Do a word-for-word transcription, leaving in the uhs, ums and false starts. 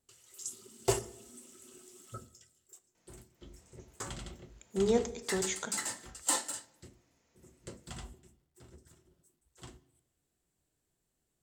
Нет и точка.